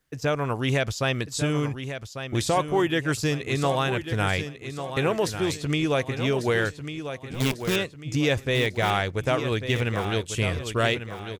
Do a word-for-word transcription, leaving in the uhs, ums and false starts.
It's out on a rehab assignment it's soon. A rehab assignment we saw soon. Corey Dickerson we in the lineup tonight. In the lineup it almost tonight. feels to me like a deal where like a you can't D F A a guy without really giving him a real chance, right?